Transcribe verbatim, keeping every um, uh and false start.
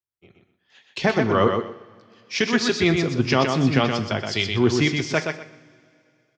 Kevin wrote, should recipients of the Johnson and Johnson vaccine who received a second